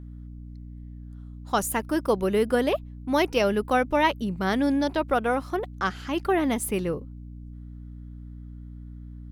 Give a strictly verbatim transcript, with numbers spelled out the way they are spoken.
সঁচাকৈ ক'বলৈ গ'লে মই তেওঁলোকৰ পৰা ইমান উন্নত প্ৰদৰ্শন আশাই কৰা নাছিলোঁ।